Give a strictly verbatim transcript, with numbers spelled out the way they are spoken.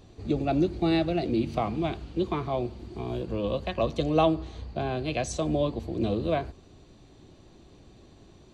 Dùng làm nước hoa với lại mỹ phẩm và nước hoa hồng, uh, rửa các lỗ chân lông và ngay cả son môi của phụ nữ các bạn.